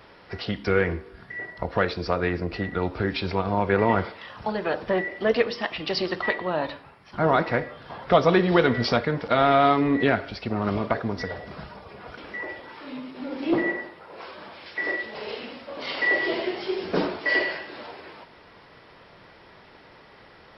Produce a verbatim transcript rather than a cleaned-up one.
to keep doing operations like these and keep little pooches like Harvey alive. Oliver, the lady at reception just used a quick word. All right, okay. Guys, I'll leave you with him for a second. Um, yeah, just keep an eye on him. I'll be back in one second.